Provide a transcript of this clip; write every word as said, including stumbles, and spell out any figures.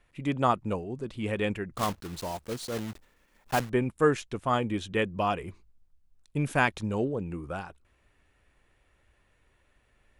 She did not know that he had entered Compton's office and had been first to find his dead body. In fact, no one knew that.